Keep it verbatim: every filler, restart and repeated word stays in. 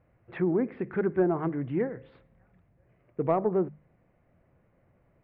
Two weeks, it could have been a hundred years. The Bible doesn't